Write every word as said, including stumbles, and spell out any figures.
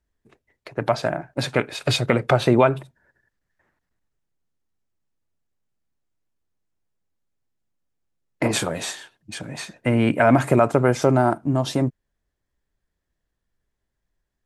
¿Qué te pasa? Eso que, eso que les pasa igual. Eso es, eso es. Y además que la otra persona no siempre